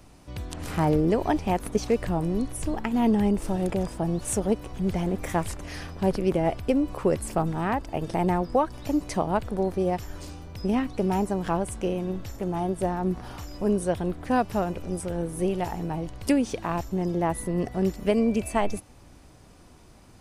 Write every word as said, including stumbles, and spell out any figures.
Hallo und herzlich willkommen zu einer neuen Folge von Zurück in deine Kraft. Heute wieder im Kurzformat, ein kleiner Walk and Talk, wo wir ja, gemeinsam rausgehen, gemeinsam unseren Körper und unsere Seele einmal durchatmen lassen. Und wenn die Zeit ist,